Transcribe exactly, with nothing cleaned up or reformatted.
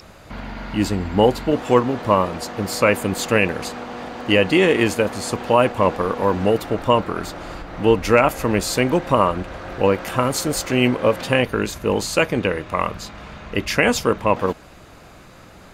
using multiple portable ponds and siphon strainers. The idea is that the supply pumper, or multiple pumpers, will draft from a single pond while a constant stream of tankers fills secondary ponds. A transfer pumper